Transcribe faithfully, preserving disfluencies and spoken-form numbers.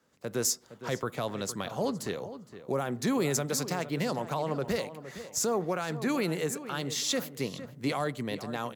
that this hyper-Calvinist might hold to. What I'm doing is I'm just attacking him. I'm calling him a pig. So what I'm doing is I'm shifting the argument and now